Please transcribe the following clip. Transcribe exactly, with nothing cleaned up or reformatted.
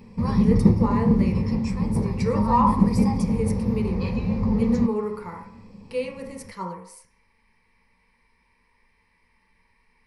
Right. A little while later, they drove off with him to his committee room in the motor car, gay with his colors.